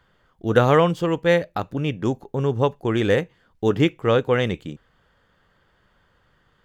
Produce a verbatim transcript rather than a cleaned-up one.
উদাহৰণস্বৰূপে, আপুনি দুখ অনুভৱ কৰিলে অধিক ক্ৰয় কৰে নেকি?